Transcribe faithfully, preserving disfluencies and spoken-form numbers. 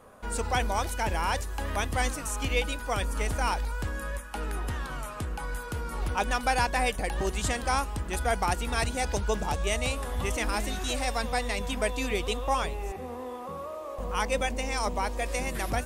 Super moms का राज one point six की rating points के साथ। अब नंबर आता है थर्ड पोजीशन का, जिस पर बाजी मारी है कुमकुम भाग्य ने, जिसे हासिल की है वन पॉइंट नाइन की बढ़ती हुई रेटिंग पॉइंट्स। आगे बढ़ते हैं और बात करते हैं नंबर